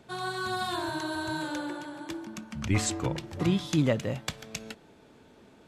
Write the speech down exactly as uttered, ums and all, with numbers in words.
Disko. tri hiljade.